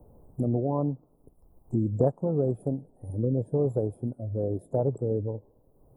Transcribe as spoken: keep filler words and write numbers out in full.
Number one, the declaration and initialization of a static variable